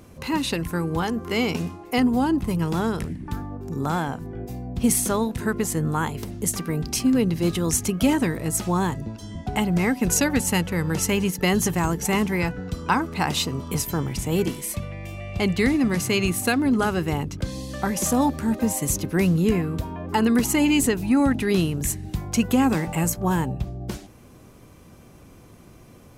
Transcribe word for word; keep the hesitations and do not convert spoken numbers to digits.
Passion for one thing and one thing alone, love. His sole purpose in life is to bring two individuals together as one. At American Service Center and Mercedes-Benz of Alexandria, our passion is for Mercedes. And during the Mercedes Summer Love Event, our sole purpose is to bring you and the Mercedes of your dreams together as one.